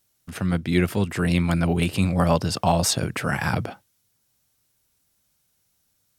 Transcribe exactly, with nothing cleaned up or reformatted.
from a beautiful dream when the waking world is also drab.